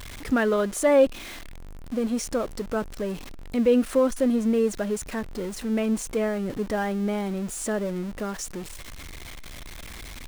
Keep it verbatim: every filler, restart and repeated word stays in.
my lord, say—" Then he stopped abruptly, and being forced on his knees by his captors, remained staring at the dying man in sudden and ghastly